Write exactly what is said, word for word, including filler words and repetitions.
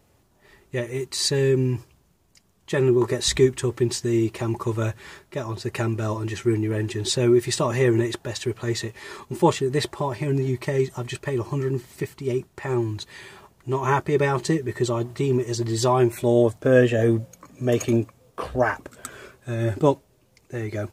yeah, it's um, generally will get scooped up into the cam cover, get onto the cam belt and just ruin your engine. So if you start hearing it, it's best to replace it. Unfortunately, this part here in the U K, I've just paid one hundred and fifty-eight pounds. Not happy about it because I deem it as a design flaw of Peugeot making crap. Uh, but there you go.